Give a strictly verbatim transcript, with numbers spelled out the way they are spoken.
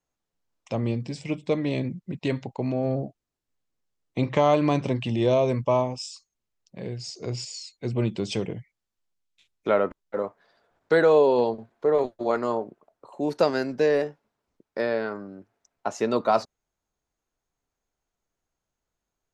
También disfruto también mi tiempo como en calma, en tranquilidad, en paz. Es, es, es bonito, es chévere. Claro, claro. Pero, pero bueno, justamente em, haciendo caso